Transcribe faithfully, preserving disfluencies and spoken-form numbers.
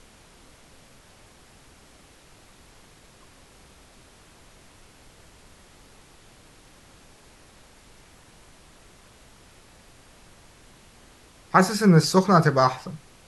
حاسس ان السخنة هتبقى احسن.